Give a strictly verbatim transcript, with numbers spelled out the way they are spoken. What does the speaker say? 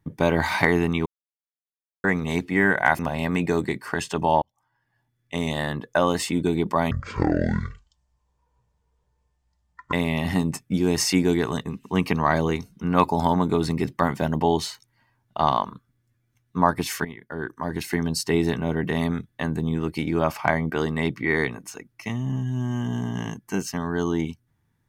better hire than you wearing Napier after Miami go get Cristobal and L S U go get Brian Kelly and U S C go get Lincoln Riley and Oklahoma goes and gets Brent Venables. Um, Marcus Free or Marcus Freeman stays at Notre Dame, and then you look at U F hiring Billy Napier, and it's like uh, it doesn't really